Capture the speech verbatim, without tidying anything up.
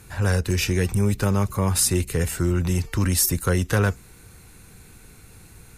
lehetőséget nyújtanak a székelyföldi turisztikai telep